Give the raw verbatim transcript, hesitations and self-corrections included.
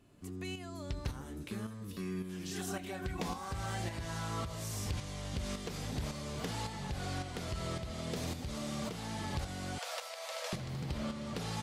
to be alone. I'm confused, just like everyone else.